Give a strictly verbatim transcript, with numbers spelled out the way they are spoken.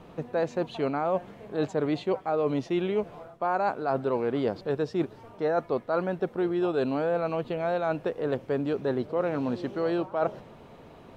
está excepcionado el servicio a domicilio para las droguerías, es decir, queda totalmente prohibido de nueve de la noche en adelante el expendio de licor en el municipio de Valledupar.